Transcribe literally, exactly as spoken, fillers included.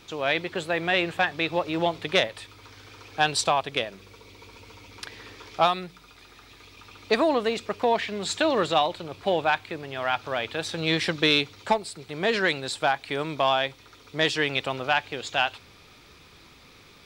away, because they may in fact be what you want to get, and start again. Um, if all of these precautions still result in a poor vacuum in your apparatus, and you should be constantly measuring this vacuum by measuring it on the vacuostat